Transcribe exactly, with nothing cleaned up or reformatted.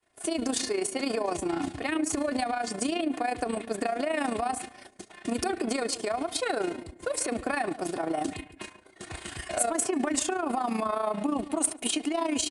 всей души, серьезно. Прям сегодня ваш день, поэтому поздравляем вас. Не только девочки, а вообще ну, всем краем поздравляем. Спасибо большое вам. Был просто впечатляющий.